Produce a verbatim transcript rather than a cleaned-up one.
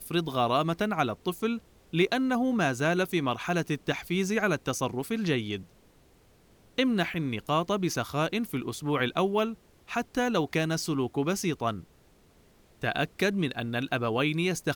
تفرض غرامة على الطفل لأنه ما زال في مرحلة التحفيز على التصرف الجيد. امنح النقاط بسخاء في الأسبوع الأول حتى لو كان السلوك بسيطا. تأكد من أن الأبوين يستخدمون